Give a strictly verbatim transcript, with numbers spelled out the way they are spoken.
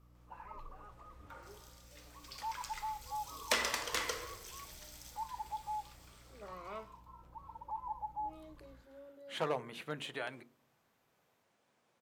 Shalom, ich wünsche dir einen